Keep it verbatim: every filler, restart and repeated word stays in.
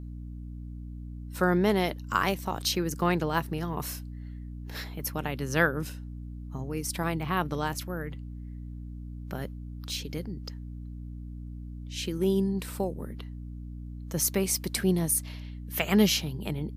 For a minute, I thought she was going to laugh me off. It's what I deserve, always trying to have the last word. But she didn't. She leaned forward, the space between us vanishing in an